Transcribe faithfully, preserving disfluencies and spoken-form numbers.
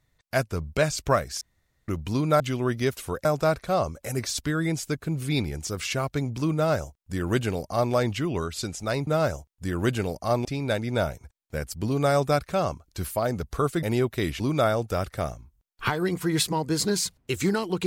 at the best price. Go to Blue Nile Jewelry Gift for L dot com and experience the convenience of shopping Blue Nile, the original online jeweler since nineteen ninety-nine. The original on nineteen ninety-nine. That's Blue Nile dot com to find the perfect any occasion. Blue Nile dot com. Hiring for your small business? If you're not looking